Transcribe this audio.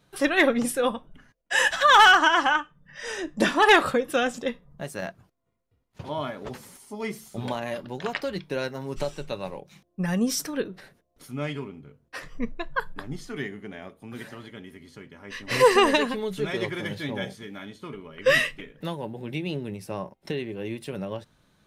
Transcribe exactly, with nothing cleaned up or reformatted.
ゼロよ、水を。はははは。黙れよ、こいつマジで。ナイス。おい、遅いっす。お前、僕がトイレ行ってる間も歌ってただろ。何しとる？繋いどるんだよ。何しとるえぐくない？こんだけ長時間離席しといて配信を。繋いでくれた人に対して何しとるはえぐいって。なんか僕リビングにさ、テレビが YouTube 流して